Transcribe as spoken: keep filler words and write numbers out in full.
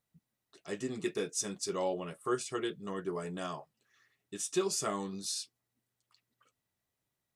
I didn't get that sense at all when I first heard it, nor do I now. It still sounds